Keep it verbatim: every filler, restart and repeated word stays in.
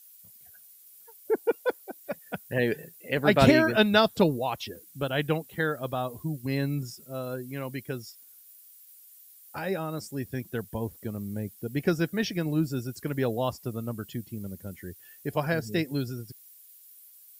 Hey, everybody, I care enough to watch it, but I don't care about who wins, uh, you know, because I honestly think they're both going to make the, because if Michigan loses, it's going to be a loss to the number two team in the country. If Ohio mm-hmm. State loses, it's